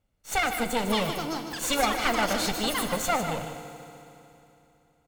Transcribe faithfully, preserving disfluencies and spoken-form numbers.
下次见面，希望看到的是彼此的笑脸。